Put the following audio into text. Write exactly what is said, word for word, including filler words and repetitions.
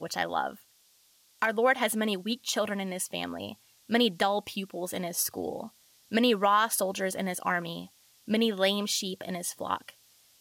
which I love. Our Lord has many weak children in his family, many dull pupils in his school, many raw soldiers in his army, many lame sheep in his flock.